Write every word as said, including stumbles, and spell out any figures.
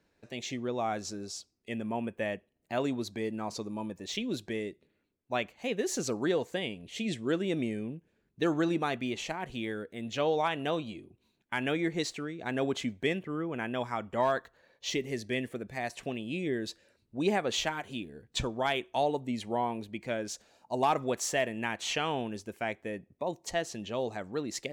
I think she realizes in the moment that Ellie was bit and also the moment that she was bit, like, hey, this is a real thing. She's really immune. There really might be a shot here. And Joel, I know you. I know your history. I know what you've been through. And I know how dark shit has been for the past twenty years. We have a shot here to right all of these wrongs, because a lot of what's said and not shown is the fact that both Tess and Joel have really sketchy